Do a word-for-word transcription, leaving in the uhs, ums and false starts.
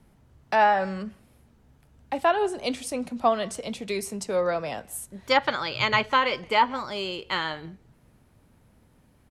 um, I thought it was an interesting component to introduce into a romance. Definitely. And I thought it definitely, um,